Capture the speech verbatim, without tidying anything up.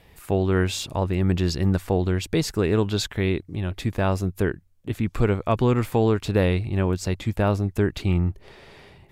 folders, all the images in the folders. Basically, it'll just create, you know, two thousand thirteen. If you put an uploaded folder today, you know, it would say two thousand thirteen.